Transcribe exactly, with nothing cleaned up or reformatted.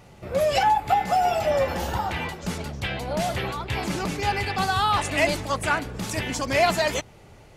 Glück mir nicht einmal an! elf Prozent sind schon mehr selbst.